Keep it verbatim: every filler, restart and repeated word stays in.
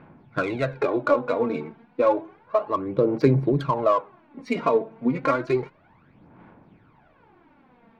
喺一九九九年由克林頓政府創立之後，每一屆政府